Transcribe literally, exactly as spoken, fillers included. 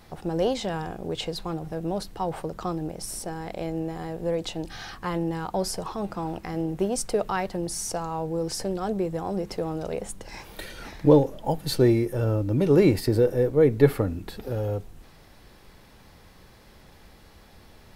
of Malaysia, which is one of the most powerful economies uh, in uh, the region, and uh, also Hong Kong. And these two items uh, will soon not be the only two on the list. Well, obviously, uh, the Middle East is a, a very different uh,